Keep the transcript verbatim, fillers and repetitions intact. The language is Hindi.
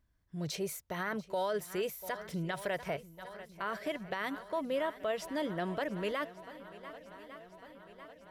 मुझे स्पैम कॉल से सख्त नफरत है। आखिर बैंक को मेरा पर्सनल नंबर मिला